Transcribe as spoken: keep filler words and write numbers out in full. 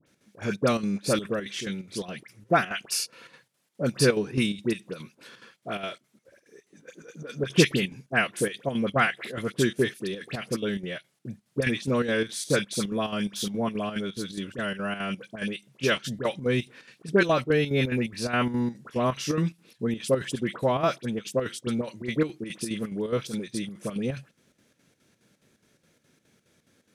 had done celebrations like that until he did them. Uh, the, the chicken outfit on the back of a two fifty at Catalunya. Denis Noyes said some lines, some one-liners as he was going around, and it just got me. It's a bit like being in an exam classroom when you're supposed to be quiet and you're supposed to not giggle. It's even worse and it's even funnier.